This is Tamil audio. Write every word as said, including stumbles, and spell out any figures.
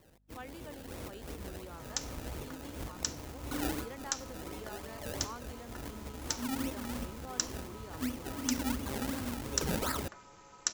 பள்ளிகளில் பயிற்று மொழியாக இந்தி ஆங்கிலமும், இரண்டாவது மொழியாக ஆங்கிலம், இந்தி, பெங்காலி மொழியாகவும்